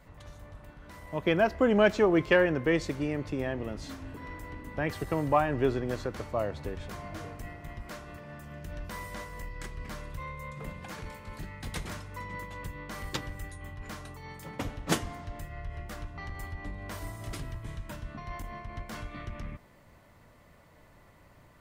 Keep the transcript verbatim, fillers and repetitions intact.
Okay, and that's pretty much what we carry in the basic E M T ambulance. Thanks for coming by and visiting us at the fire station.